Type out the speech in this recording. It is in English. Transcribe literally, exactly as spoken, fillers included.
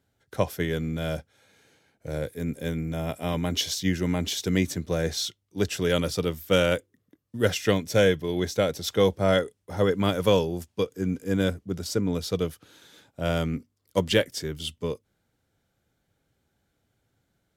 coffee and uh, uh, in in uh, our Manchester usual Manchester meeting place, literally on a sort of uh, restaurant table, we started to scope out how it might evolve, but in in a with a similar sort of um, objectives, but